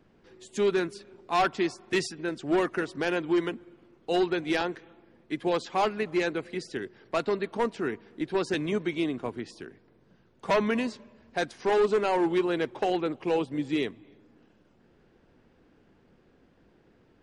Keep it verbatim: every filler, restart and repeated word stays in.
Students, artists, dissidents, workers, men and women, old and young. It was hardly the end of history, but on the contrary, it was a new beginning of history. Communism had frozen our will in a cold and closed museum.